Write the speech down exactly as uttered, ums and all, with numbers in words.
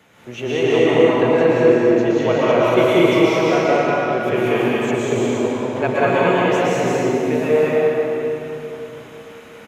Je dirais, donc, voilà, février, la première, c'est